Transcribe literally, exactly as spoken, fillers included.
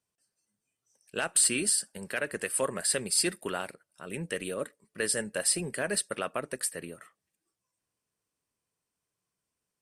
L'absis, encara que té forma semicircular a l'interior, presenta cinc cares per la part exterior.